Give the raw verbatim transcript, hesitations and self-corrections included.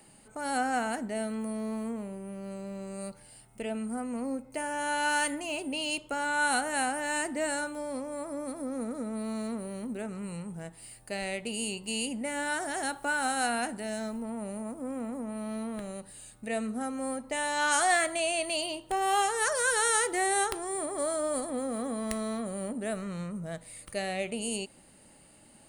పాదము బ్రహ్మము తానే నీ పాదము బ్రహ్మ కడిగిన పాదము బ్రహ్మము తానే నీ పాదము బ్రహ్మ కడి